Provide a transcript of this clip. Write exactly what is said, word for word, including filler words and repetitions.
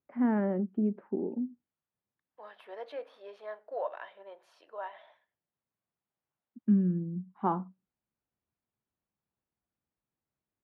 看地图。我觉得这题先过吧，有点奇怪。嗯，好。